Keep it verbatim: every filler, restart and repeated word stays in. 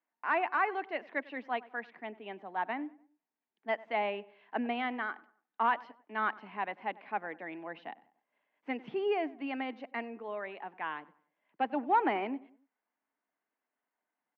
I, I looked at scriptures like First Corinthians eleven that say a man not ought not to have his head covered during worship, since he is the image and glory of God. But the woman